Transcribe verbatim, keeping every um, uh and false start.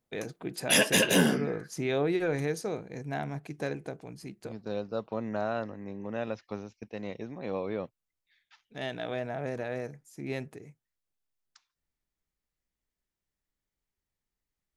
Voy a escuchar seguro. Sí, obvio, es eso. Es nada más quitar el taponcito. Quitar el tapón, nada, no, ninguna de las cosas que tenía. Es muy obvio. Bueno, bueno, a ver, a ver. Siguiente.